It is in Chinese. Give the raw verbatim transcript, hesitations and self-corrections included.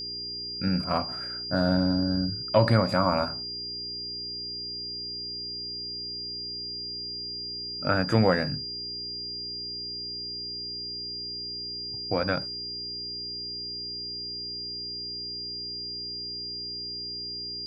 嗯，好，嗯，OK，我想好了。呃，中国人，活的，